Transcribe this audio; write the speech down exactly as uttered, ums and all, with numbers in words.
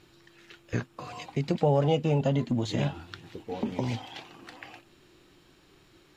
Oh, itu powernya itu yang tadi tuh bos ya? Ya, itu powernya. Oh.